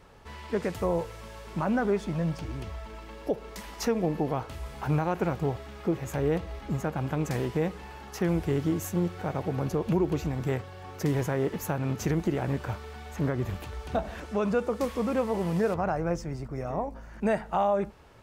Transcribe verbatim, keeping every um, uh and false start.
이렇게 또 만나뵐 수 있는지, 꼭 채용 공고가 안 나가더라도 그 회사의 인사 담당자에게 채용 계획이 있습니까? 라고 먼저 물어보시는 게 저희 회사에 입사하는 지름길이 아닐까 생각이 듭니다. 먼저 똑똑 두드려보고 문 열어봐라 이 말씀이시고요. 네, 아,